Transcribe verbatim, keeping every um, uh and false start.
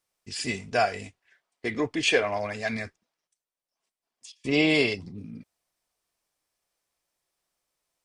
Sì, dai. Che gruppi c'erano negli anni... Sì,